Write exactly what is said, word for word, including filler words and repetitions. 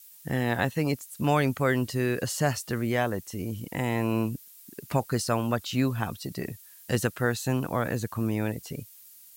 Uh, I think it's more important to assess the reality and focus on what you have to do as a person or as a community.